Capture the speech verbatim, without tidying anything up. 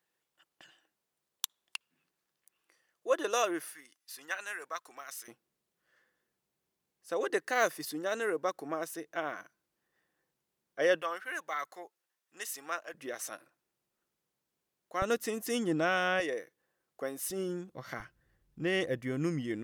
Wode lɔɔre firi Sunyani reba Kumasi. Sɛ wode kaa fi Sunyani reba Kumasi a, ɛyɛ dɔnhwere baako ne sima aduasa. Kwan no tenten nyinaa yɛ kwansin ɔha ne aduonu mmienu.